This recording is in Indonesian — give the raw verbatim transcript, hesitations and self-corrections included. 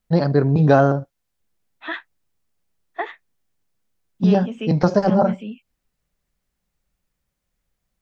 Ini hampir meninggal. Hah? Hah? Iya Iya, iya sih. Interstellar. Sama sih.